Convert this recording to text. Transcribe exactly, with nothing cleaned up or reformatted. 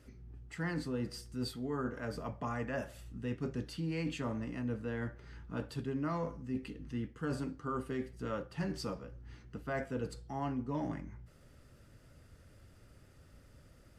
translates this word as abideth. They put the th on the end of there uh, to denote the, the present perfect uh, tense of it, the fact that it's ongoing.